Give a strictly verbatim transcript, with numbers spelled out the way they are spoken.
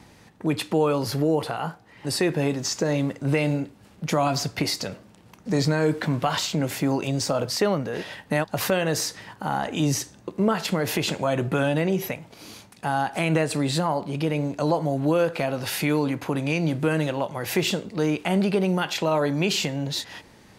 which boils water. The superheated steam then drives a piston. There's no combustion of fuel inside a cylinder. Now, a furnace uh, is a much more efficient way to burn anything. Uh, and as a result, you're getting a lot more work out of the fuel you're putting in, you're burning it a lot more efficiently, and you're getting much lower emissions.